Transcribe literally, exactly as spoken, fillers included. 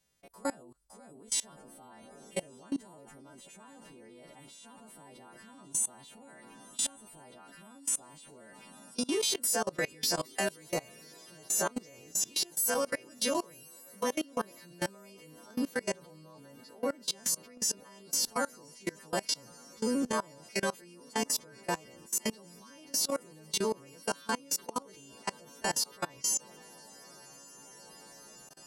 Grow, grow with Shopify. Get a one dollar per month trial period at shopify.com slash work. Shopify.com slash work. You should celebrate yourself every day, but some days you should celebrate with jewelry. Whether you want to commemorate an unforgettable moment or just bring some added sparkle to your collection, Blue Nile can offer you expert guidance and a wide assortment of jewelry of the highest quality at the best price.